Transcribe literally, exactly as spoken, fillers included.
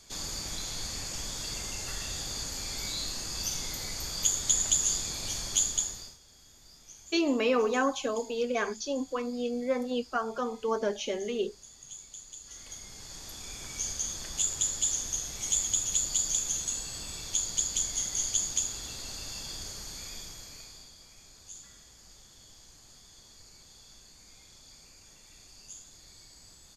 并没有要求比两性婚姻任一方更多的权利。